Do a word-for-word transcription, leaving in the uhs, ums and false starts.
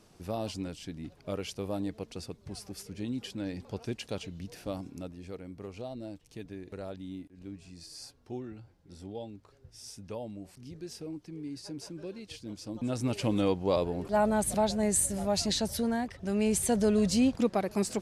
ważne, czyli aresztowanie podczas odpustu w Studzienicznej, potyczka czy bitwa nad jeziorem Brożane, kiedy brali ludzi z pól, z łąk, z domów. Giby są tym miejscem symbolicznym, są naznaczone obławą. Dla nas ważny jest właśnie szacunek do miejsca, do ludzi. Grupa rekonstrukcyjna